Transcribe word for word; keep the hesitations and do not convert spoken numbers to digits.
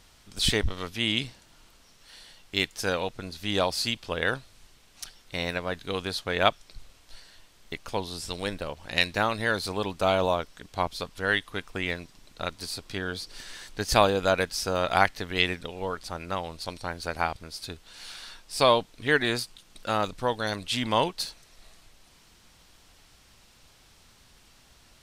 the shape of a V, it uh, opens V L C player, and if I go this way up, it closes the window. And down here is a little dialog. It pops up very quickly and uh, disappears to tell you that it's uh, activated or it's unknown. Sometimes that happens too. So here it is, uh, the program Gmote.